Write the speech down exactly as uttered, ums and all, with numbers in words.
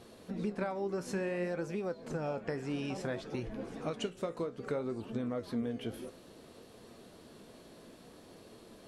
Би трябвало да се развиват а, тези срещи. Аз чух това, което каза господин Максим Минчев.